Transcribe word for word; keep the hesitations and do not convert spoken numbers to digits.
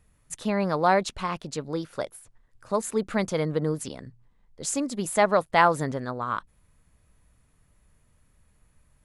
carrying a large package of leaflets, closely printed in Venusian. There seemed to be several thousand in the lot.